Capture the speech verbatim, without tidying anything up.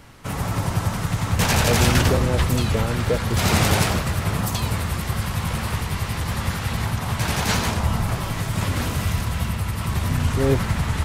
अब इनको मैं अपनी जान का दुश्मन